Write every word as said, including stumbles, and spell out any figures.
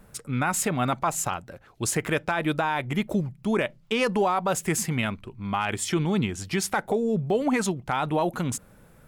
Na semana passada, o secretário da Agricultura e do Abastecimento, Márcio Nunes, destacou o bom resultado alcançado